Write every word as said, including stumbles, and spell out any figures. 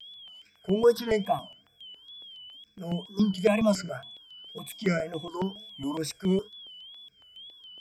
今後いちねんかんの任期でありますが、お付き合いのほどよろしく